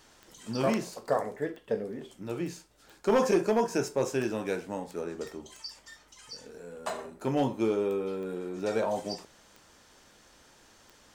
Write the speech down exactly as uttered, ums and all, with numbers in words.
Novice. quarante-huit, t'es novice. Novice. Comment que, comment que ça se passait les engagements sur les bateaux? euh, Comment que vous avez rencontré?